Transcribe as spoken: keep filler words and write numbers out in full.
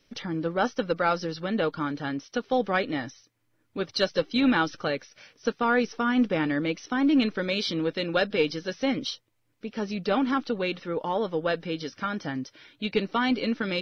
Turn the rest of the browser's window contents to full brightness. With just a few mouse clicks, Safari's Find banner makes finding information within web pages a cinch. Because you don't have to wade through all of a web page's content, you can find information